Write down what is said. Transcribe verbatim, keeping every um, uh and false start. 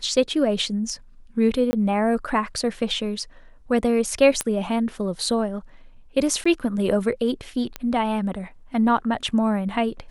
situations, rooted in narrow cracks or fissures, where there is scarcely a handful of soil, it is frequently over eight feet in diameter and not much more in height.